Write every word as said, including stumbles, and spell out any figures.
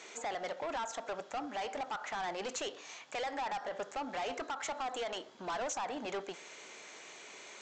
ఆదేశాల మేరకు రాష్ట్ర ప్రభుత్వం రైతుల పక్షాన నిలిచి తెలంగాణ ప్రభుత్వం రైతు పక్షపాతి అని మరోసారి నిరూపి